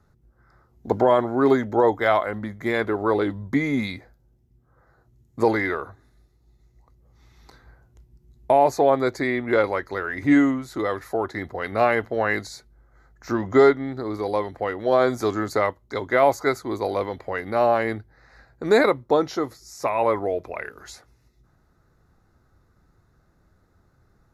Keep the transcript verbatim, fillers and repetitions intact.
LeBron really broke out and began to really be the leader. Also on the team, you had like Larry Hughes, who averaged fourteen point nine points. Drew Gooden, who was eleven point one. Zydrunas Ilgauskas, who was eleven point nine. And they had a bunch of solid role players.